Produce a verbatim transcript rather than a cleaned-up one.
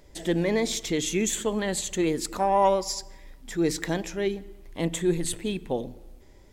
diminished his usefulness to his cause, to his country, and to his people.